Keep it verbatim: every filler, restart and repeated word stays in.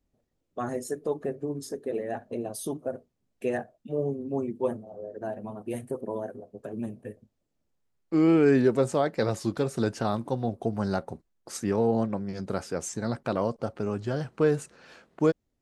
más ese toque dulce que le da el azúcar, queda muy, muy bueno, de verdad, hermano. Tienes que probarla totalmente. Uy, yo pensaba que el azúcar se le echaban como, como en la cocción o mientras se hacían las caraotas, pero ya después